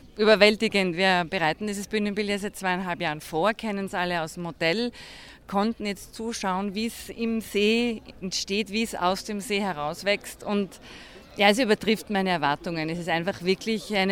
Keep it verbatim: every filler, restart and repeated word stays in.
Überwältigend. Wir bereiten dieses Bühnenbild ja seit zweieinhalb Jahren vor, kennen es alle aus dem Modell, konnten jetzt zuschauen, wie es im See entsteht, wie es aus dem See herauswächst und ja, es übertrifft meine Erwartungen. Es ist einfach wirklich eine